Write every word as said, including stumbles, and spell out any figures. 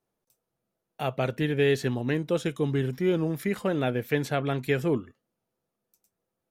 A partir de ese momento se convirtió en un fijo en la defensa blanquiazul.